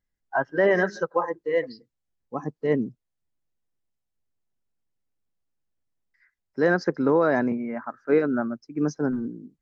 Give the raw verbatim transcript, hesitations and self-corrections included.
هتلاقي نفسك واحد تاني، واحد تاني. تلاقي نفسك اللي هو يعني حرفيا لما تيجي مثلا